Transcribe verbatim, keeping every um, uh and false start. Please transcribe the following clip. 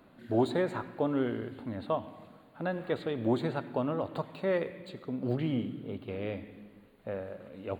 모세 사건을 통해서 하나님께서 이 모세 사건을 어떻게 지금 우리에게